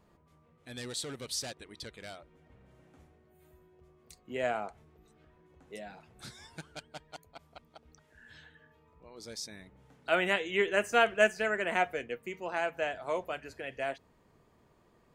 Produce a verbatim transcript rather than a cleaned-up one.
And they were sort of upset that we took it out. Yeah. Yeah. What was I saying? I mean, you're, that's not. That's never going to happen. If people have that hope, I'm just going to dash